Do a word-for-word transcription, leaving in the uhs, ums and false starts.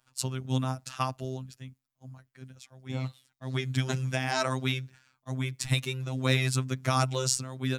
so that it will not topple. And you think, oh my goodness, are we yeah. are we doing that? Are we are we taking the ways of the godless? And are we